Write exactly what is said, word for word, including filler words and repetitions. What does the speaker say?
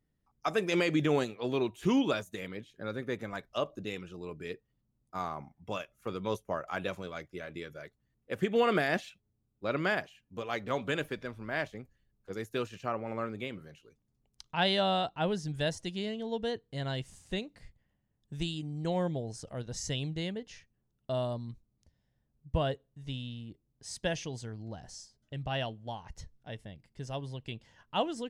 I think they may be doing a little too less damage, and I think they can like up the damage a little bit. Um, but for the most part, I definitely like the idea that like, if people want to mash, let them mash, but like don't benefit them from mashing because they still should try to want to learn the game eventually. I uh I was investigating a little bit, and I think the normals are the same damage, um, but the specials are less, and by a lot, I think, because I was looking, I was looking.